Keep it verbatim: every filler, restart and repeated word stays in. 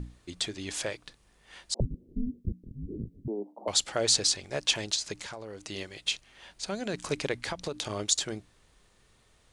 to the effect. So cross-processing, that changes the color of the image. So I'm going to click it a couple of times to